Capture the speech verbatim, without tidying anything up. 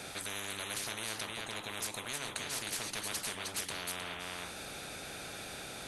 Desde la lejanía tampoco lo conozco bien, aunque sí son temas que me gusta